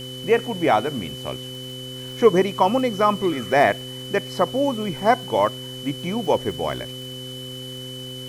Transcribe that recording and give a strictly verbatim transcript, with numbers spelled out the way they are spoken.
There could be other means also. So, very common example is that, that suppose we have got the tube of a boiler.